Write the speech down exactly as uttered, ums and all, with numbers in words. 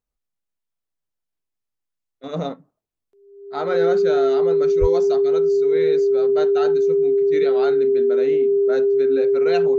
اه. عمل يا باشا، عمل مشروع وسع قناة السويس، بقت تعدي سفن كتير يا معلم بالملايين، بقت في ال- في الريح